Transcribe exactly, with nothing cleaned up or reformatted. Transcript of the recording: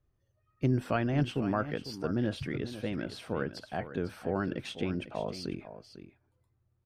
In financial markets, the Ministry is famous for its active foreign exchange policy.